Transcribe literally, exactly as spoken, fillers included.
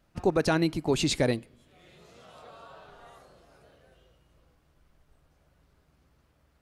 को बचाने की कोशिश करेंगे।